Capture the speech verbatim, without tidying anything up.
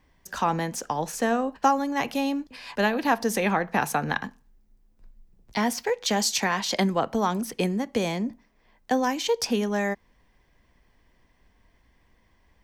comments also following that game, but I would have to say hard pass on that. As for just trash and what belongs in the bin, Elijah Taylor